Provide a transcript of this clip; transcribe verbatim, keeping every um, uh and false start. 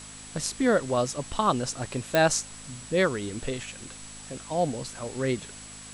My spirit was, upon this I confess, very impatient, and almost outrageous.